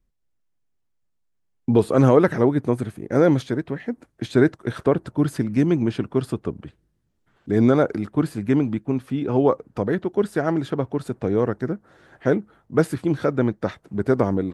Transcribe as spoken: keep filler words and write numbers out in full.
بص انا هقول لك على وجهة نظري فيه. انا لما اشتريت واحد، اشتريت اخترت كرسي الجيمنج مش الكرسي الطبي. لان انا الكرسي الجيمنج بيكون فيه، هو طبيعته كرسي عامل شبه كرسي الطياره كده، حلو، بس فيه مخده من تحت بتدعم